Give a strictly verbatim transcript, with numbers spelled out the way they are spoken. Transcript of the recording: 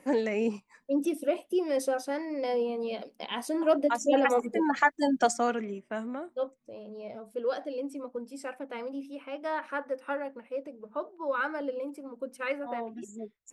ولا ايه؟ انتي فرحتي مش عشان يعني عشان ردة عشان فعل حسيت مامتك. ان حد انتصر لي، فاهمة؟ بالظبط، يعني في الوقت اللي انتي ما كنتيش عارفة تعملي فيه حاجة، حد اتحرك ناحيتك بحب وعمل اللي انتي ما كنتش عايزة اه تعمليه. بالظبط.